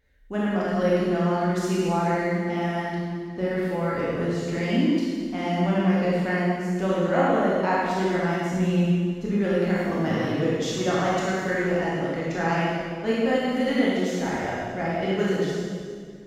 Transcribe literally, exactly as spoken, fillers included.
Winnemucca Lake could no longer receive water, and therefore it was drained. And one of my good friends, Jolie Varela, actually reminds me to be really careful of my language. We don't like to refer to it as like a dry lake bed, because it didn't just dry up, right? It wasn't just